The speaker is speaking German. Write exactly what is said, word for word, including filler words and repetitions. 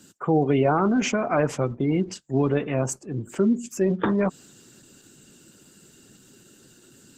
Das koreanische Alphabet wurde erst im fünfzehnten Jahrhundert